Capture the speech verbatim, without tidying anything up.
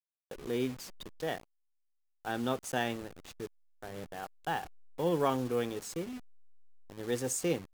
that leads to death. I'm not saying that we should pray about that. All wrongdoing is sin, and there is a sin